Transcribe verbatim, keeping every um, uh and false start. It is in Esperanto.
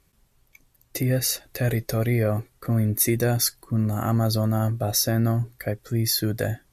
Ties teritorio koincidas kun la Amazona Baseno kaj pli sude.